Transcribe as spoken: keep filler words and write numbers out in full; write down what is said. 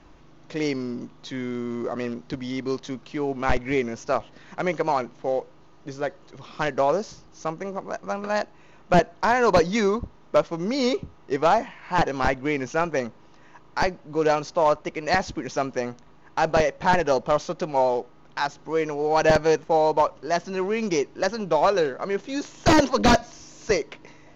claim to, I mean, to be able to cure migraine and stuff. I mean, come on, for this is like one hundred dollars, something like that. But I don't know about you, but for me, if I had a migraine or something, I go down the store, take an aspirin or something. I buy a Panadol, paracetamol, aspirin, or whatever for about less than a ringgit, less than a dollar. I mean, a few cents, for God's sake.